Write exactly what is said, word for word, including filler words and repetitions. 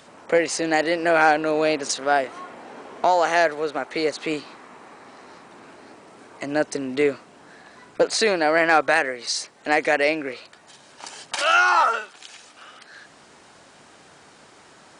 Pretty soon I didn't know how no way to survive. All I had was my P S P and nothing to do. But soon I ran out of batteries and I got angry.